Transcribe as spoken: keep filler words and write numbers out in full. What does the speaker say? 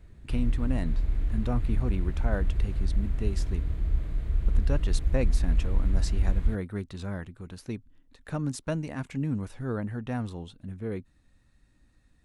came to an end, and Don Quixote retired to take his midday sleep. But the Duchess begged Sancho, unless he had a very great desire to go to sleep, to come and spend the afternoon with her and her damsels in a very